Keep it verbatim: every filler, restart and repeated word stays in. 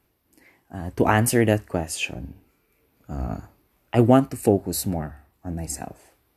uh, to answer that question, uh, I want to focus more on myself.